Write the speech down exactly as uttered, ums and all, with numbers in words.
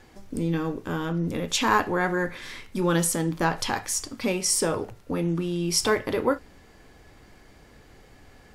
you know, um, in a chat, wherever you want to send that text. Okay, so when we start edit work,